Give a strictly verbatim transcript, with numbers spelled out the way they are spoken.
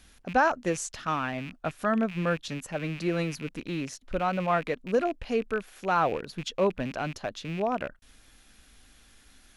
About this time, a firm of merchants having dealings with the East put on the market little paper flowers which opened on touching water.